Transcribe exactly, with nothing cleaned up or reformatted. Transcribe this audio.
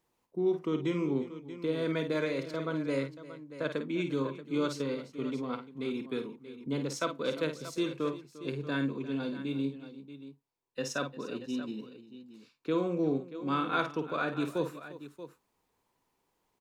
kuubtodingu temedere e caɓanɗe tataɓiijo yose to lima leydi Peru ñande sappo e tati silto e hitande ujunaji ɗiɗi e sappo e jeeɗiɗi. Kewngu ma artu ko adi fof